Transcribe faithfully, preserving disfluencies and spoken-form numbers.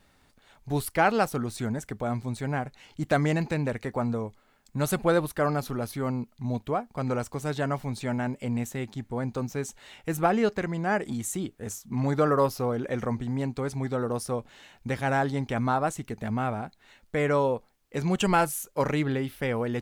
buscar las soluciones que puedan funcionar y también entender que cuando no se puede buscar una solución mutua, cuando las cosas ya no funcionan en ese equipo, entonces es válido terminar. Y sí, es muy doloroso el, el rompimiento, es muy doloroso dejar a alguien que amabas y que te amaba, pero es mucho más horrible y feo el